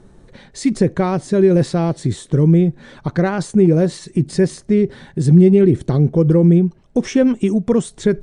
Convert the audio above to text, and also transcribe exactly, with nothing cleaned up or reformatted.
Sice káceli lesáci stromy a krásný les i cesty změnili v tankodromy, ovšem i uprostřed